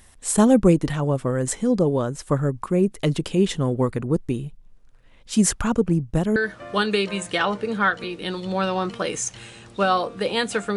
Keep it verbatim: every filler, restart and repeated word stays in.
Celebrated, however, as Hilda was for her great educational work at Whitby, she's probably better. One baby's galloping heartbeat in more than one place. Well, the answer for